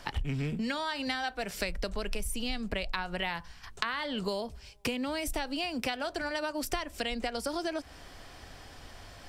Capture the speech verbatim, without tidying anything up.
Uh-huh. No hay nada perfecto porque siempre habrá algo que no está bien, que al otro no le va a gustar frente a los ojos de los...